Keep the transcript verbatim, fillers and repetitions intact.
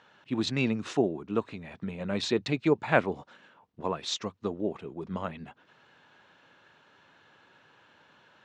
He was leaning forward, looking at me, and I said, "Take your paddle," while I struck the water with mine.